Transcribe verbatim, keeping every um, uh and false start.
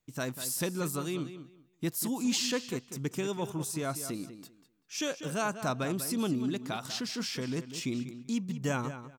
את ההפסד לזרים, יצרו אי שקט בקרב האוכלוסייה הסינית, שראתה בהם סימנים לכך ששושלת צ'ינג איבדה